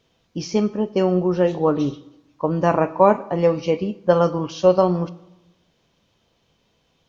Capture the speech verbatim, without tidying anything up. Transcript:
I sempre té un gust aigualit, com de record alleugerit de la dolçor del mossèn.